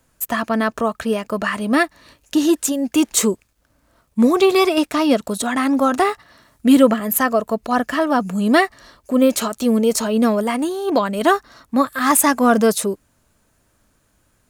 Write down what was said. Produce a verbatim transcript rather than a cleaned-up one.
स्थापना प्रक्रियाको बारेमा केही चिन्तित छु। मोड्युलर एकाइहरूको जडान गर्दा मेरो भान्साघरको पर्खाल वा भुइँमा कुनै क्षति हुने छैन होला नि भनेर म आशा गर्दछु।